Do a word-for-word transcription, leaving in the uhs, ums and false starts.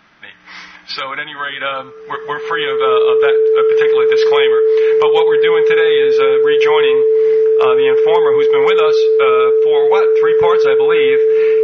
So at any rate, um, we're, we're free of, uh, of that uh, particular disclaimer. But what we're doing today is uh, rejoining uh, the informer who's been with us uh, for, what, three parts, I believe.